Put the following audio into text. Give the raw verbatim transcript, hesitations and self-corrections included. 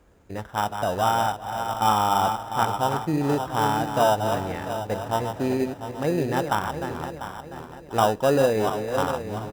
นะครับแต่ว่าอ่าทางห้องที่ลูกค้าจองมาเนี่ยเป็นห้องที่ไม่มีหน้าต่างนะครับเราก็เลยถาม